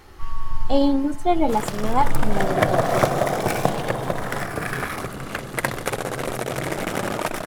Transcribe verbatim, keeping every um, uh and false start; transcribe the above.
E industria relacionada con la agricultura.